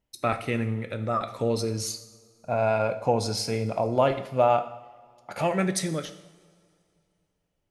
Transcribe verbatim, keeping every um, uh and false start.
back in, and, and that causes uh, causes scene. I like that. I can't remember too much